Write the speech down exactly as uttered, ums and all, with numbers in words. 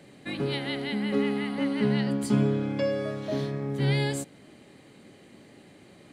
Yet.